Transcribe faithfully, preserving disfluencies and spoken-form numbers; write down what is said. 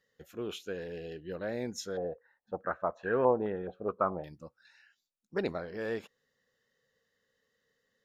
fruste, violenze, sopraffazioni e sfruttamento. Bene, ma eh,